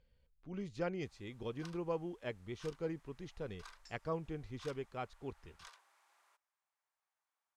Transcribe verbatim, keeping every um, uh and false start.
Police জানিয়েছে, গজেন্দ্রবাবু এক বেসরকারি প্রতিষ্ঠানে অ্যাকাউন্ট্যান্ট হিসাবে কাজ করতেন।